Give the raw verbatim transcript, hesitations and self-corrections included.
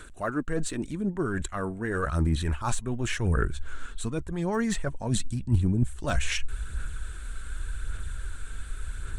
Quadrupeds and even birds are rare on these inhospitable shores, so that the Maoris have always eaten human flesh.